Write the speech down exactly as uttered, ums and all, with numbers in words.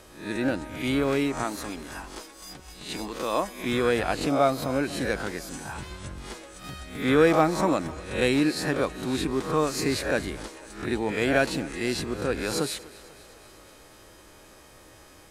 우리는 브이오에이 방송입니다. 지금부터 브이오에이 아침 방송을 시작하겠습니다. 브이오에이 방송은 매일 새벽 두 시부터 세 시까지, 그리고 매일 아침 네 시부터 여섯 시